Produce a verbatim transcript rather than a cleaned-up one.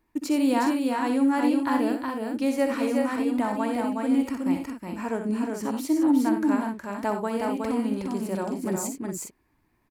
पुडुचेरीआ हायुङारि आरो गेजेर हायुङारि दावबायारिफोरनि थाखाय भारतनि साबसिन मुंदांखा दावबायारि थावनिनि गेजेराव मोनसे।